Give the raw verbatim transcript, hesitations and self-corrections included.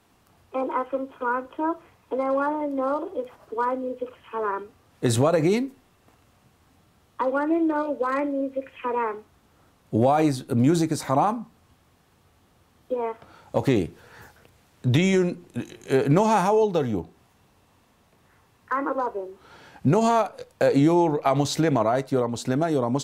And I'm from Toronto, and I want to know if why music's haram. Is what again? I want to know why music's haram. Why is music is haram? Yeah. Okay. Do you, uh, Noha, how old are you? I'm eleven. Noha, uh, you're a Muslimah, right? You're a Muslimah, you're a Muslim.